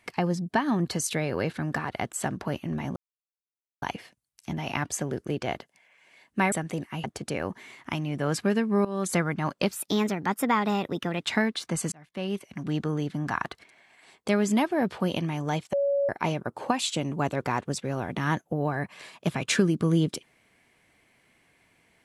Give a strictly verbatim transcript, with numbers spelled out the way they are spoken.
I was bound to stray away from God at some point in my life, and I absolutely did. My something I had to do. I knew those were the rules. There were no ifs, ands, or buts about it. We go to church. This is our faith, and we believe in God. There was never a point in my life that I ever questioned whether God was real or not, or if I truly believed